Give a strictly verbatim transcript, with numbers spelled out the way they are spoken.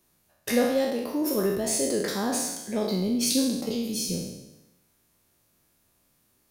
Gloria découvre le passé de Grace lors d'une émission de télévision.